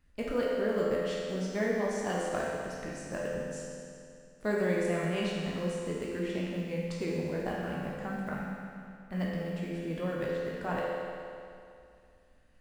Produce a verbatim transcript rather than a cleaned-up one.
Ippolit Kirillovich was very well satisfied with this piece of evidence. Further examination elicited that Grushenka knew too where that money had come from, and that Dmitry Fyodorovich had got it.